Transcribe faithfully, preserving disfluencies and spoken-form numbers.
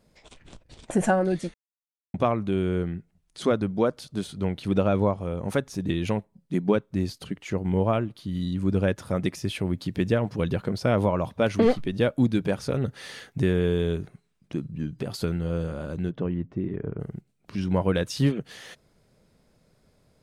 C'est ça un audit. On parle de soit de boîtes, de, donc qui voudraient avoir... Euh, en fait, c'est des gens, des boîtes, des structures morales qui voudraient être indexées sur Wikipédia, on pourrait le dire comme ça, avoir leur page Wikipédia, mmh. ou de personnes, de, de, de personnes euh, à notoriété euh, plus ou moins relative,